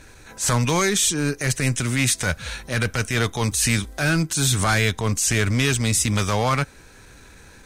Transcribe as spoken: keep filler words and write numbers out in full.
São dois. Esta entrevista era para ter acontecido antes, vai acontecer mesmo em cima da hora.